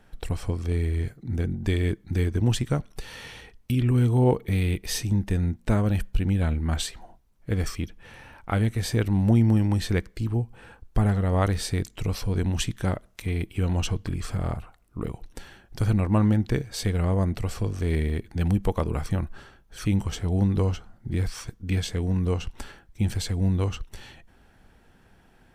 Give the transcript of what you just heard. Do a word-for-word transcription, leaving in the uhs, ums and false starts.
trozos de, de, de, de, de música y luego eh, se intentaban exprimir al máximo. Es decir, había que ser muy muy muy selectivo para grabar ese trozo de música que íbamos a utilizar luego. Entonces normalmente se grababan trozos de, de muy poca duración, cinco segundos, diez, diez segundos, quince segundos.